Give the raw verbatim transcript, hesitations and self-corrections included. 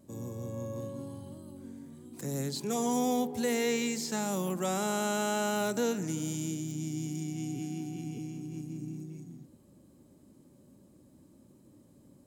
There's no place I'd rather leave.